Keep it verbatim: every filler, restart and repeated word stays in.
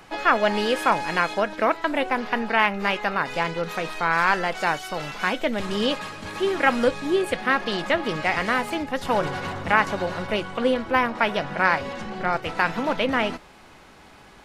ค่ะวันนี้ส่องอนาคตรถอเมริกันพันแรงในตลาดยานยนต์ไฟฟ้าและจะส่งท้ายกันวันนี้ที่รำลึกยี่สิบห้าปีเจ้าหญิงไดอาน่าสิ้นพระชนม์ราชวงศ์อังกฤษเปลี่ยนแปลงไปอย่างไรรอติดตามทั้งหมดได้ใน